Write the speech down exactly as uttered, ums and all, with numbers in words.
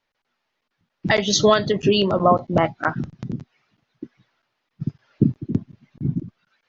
I just want to dream about Mecca.